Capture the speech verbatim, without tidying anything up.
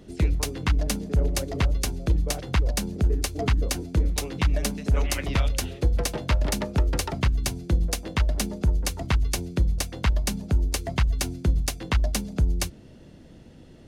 cien continentes de la humanidad, del barrio, del pueblo, cien continentes de la humanidad.